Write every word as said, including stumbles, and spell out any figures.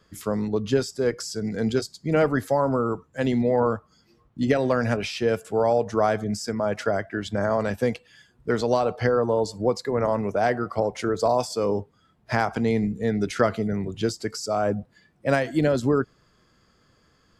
from logistics and, and just, you know, every farmer anymore, you got to learn how to shift. We're all driving semi tractors now. And I think there's a lot of parallels of what's going on with agriculture is also happening in the trucking and logistics side. And I, you know, as we're